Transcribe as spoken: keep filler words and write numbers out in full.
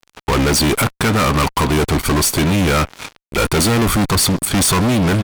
والذي أكد أن القضية الفلسطينية لا تزال في, في صميم